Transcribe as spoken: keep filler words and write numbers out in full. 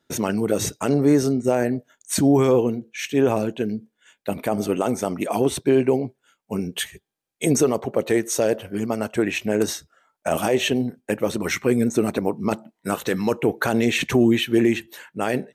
Mal nur das Anwesensein, Zuhören, Stillhalten. Dann kam so langsam die Ausbildung. Und in so einer Pubertätszeit will man natürlich Schnelles erreichen, etwas überspringen, so nach dem, nach dem Motto, kann ich, tue ich, will ich. Nein,